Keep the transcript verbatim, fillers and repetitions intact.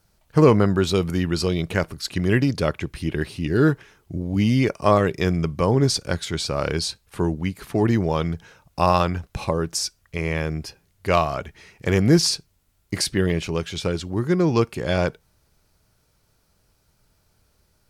Hello, members of the Resilient Catholics community. Doctor Peter here. We are in the bonus exercise for week forty-one on parts and God. And in this experiential exercise, we're going to look at